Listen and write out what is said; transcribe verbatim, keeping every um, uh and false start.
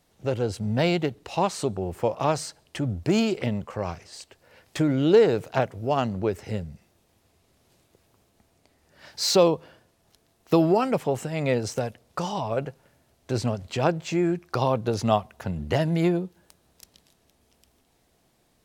that has made it possible for us to be in Christ, to live at one with Him. So the wonderful thing is that God does not judge you, God does not condemn you.